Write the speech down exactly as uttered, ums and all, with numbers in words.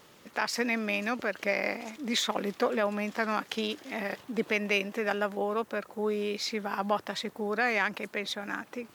tasse nemmeno, perché di solito le aumentano a chi è dipendente dal lavoro, per cui si va a botta sicura, e anche ai pensionati.